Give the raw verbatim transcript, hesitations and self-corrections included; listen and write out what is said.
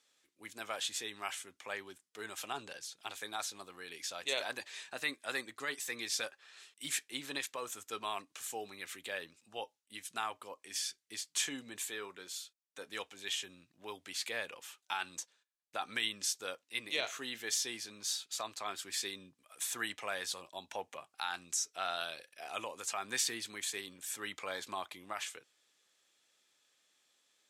we've never actually seen Rashford play with Bruno Fernandes, and I think that's another really exciting. Yeah. And I think I think the great thing is that if, even if both of them aren't performing every game, what you've now got is is two midfielders that the opposition will be scared of, and that means that in, yeah. in previous seasons, sometimes we've seen three players on, on Pogba, and uh, a lot of the time this season we've seen three players marking Rashford.